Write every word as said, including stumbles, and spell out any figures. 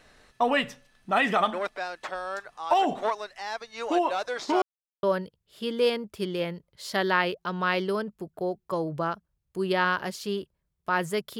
Oh, wait. Now he's got him. Northbound turn on oh. Cortlandt Avenue, oh. another side. Hilen Thilen Salai Amailon Pukok Kauba Puya Ashi Pazaki